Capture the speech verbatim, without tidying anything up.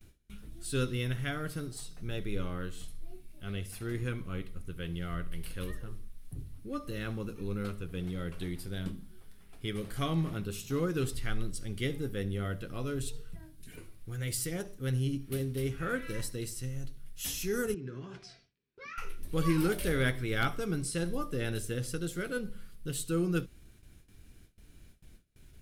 so that the inheritance may be ours. And they threw him out of the vineyard and killed him. What then will the owner of the vineyard do to them? He will come and destroy those tenants and give the vineyard to others. When they said, when he, when they heard this, they said, surely not. But he looked directly at them and said, what then is this that is written? The stone that